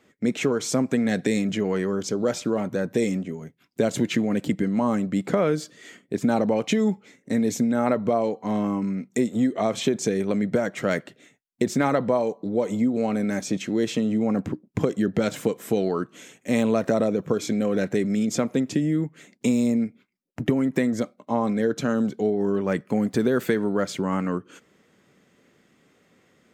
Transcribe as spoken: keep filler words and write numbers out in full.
Make sure it's something that they enjoy or it's a restaurant that they enjoy. That's what you want to keep in mind, because it's not about you and it's not about um it, you. I should say, let me backtrack. It's not about what you want in that situation. You want to pr- put your best foot forward and let that other person know that they mean something to you, and doing things on their terms, or like going to their favorite restaurant or